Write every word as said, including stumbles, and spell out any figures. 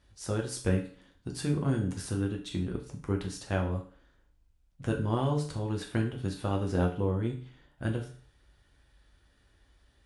So to speak, the two owned the solitude of the Brutus Tower. That Miles told his friend of his father's outlawry, and of